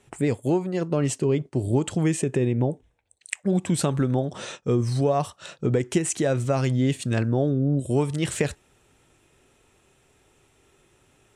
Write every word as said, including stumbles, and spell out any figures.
Vous pouvez revenir dans l'historique pour retrouver cet élément, ou tout simplement euh, voir euh, bah, qu'est-ce qui a varié finalement, ou revenir faire